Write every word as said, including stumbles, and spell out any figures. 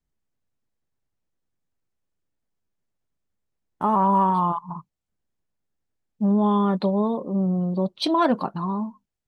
ああ、まあ、どう、うん、どっちもあるかな。